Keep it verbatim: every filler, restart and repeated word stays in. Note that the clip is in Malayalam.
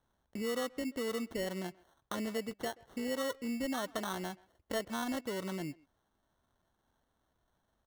യൂറോപ്യൻ ടൂറും ചേർന്ന് അനുവദിച്ച ഹീറോ ഇന്ത്യൻ ഓപ്പൺ ആണ് പ്രധാന ടൂർണമെന്റ്.